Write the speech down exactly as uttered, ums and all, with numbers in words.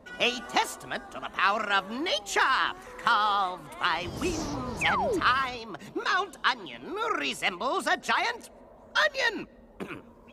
A testament to the power of nature, carved by winds and time. Mount Onion resembles a giant onion.